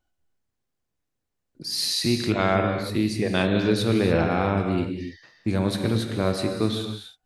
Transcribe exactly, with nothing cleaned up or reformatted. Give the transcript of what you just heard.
Sí, claro, sí, Cien años de soledad y digamos que los clásicos.